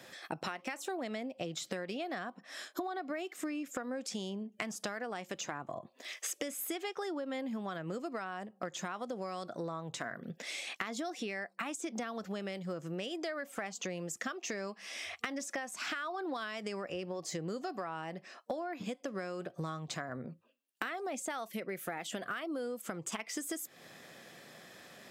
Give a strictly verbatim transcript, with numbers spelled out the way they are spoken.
a podcast for women age thirty and up who want to break free from routine and start a life of travel, specifically women who want to move abroad or travel the world long term. As you'll hear, I sit down with women who have made their refreshed dreams come true and discuss how and why they were able to move abroad or hit the road long term. I myself hit refresh when I moved from Texas to